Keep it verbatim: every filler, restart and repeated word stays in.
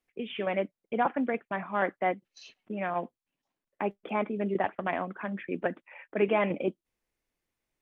issue. And it, it often breaks my heart that, you know, I can't even do that for my own country. But, but again, it,